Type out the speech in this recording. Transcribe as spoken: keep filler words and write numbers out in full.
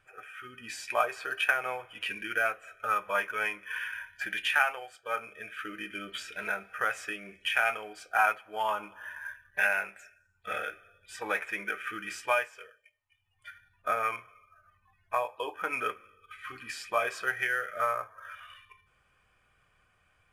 Foodie Slicer channel. You can do that uh, by going to the channels button in Fruity Loops and then pressing channels, add one, and uh, selecting the Foodie Slicer. Um, I'll open the Foodie Slicer here. Uh,